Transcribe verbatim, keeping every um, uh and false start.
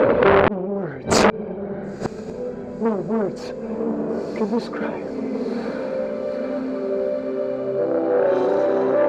No words. No words can describe.